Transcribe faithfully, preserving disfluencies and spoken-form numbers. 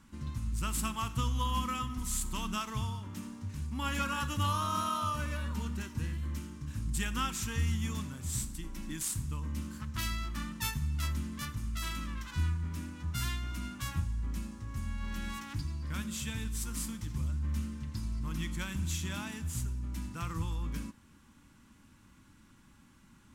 За самотлором сто дорог, мое родное УТТ, где нашей юности исток. Кончается судьба, но не кончается дорога.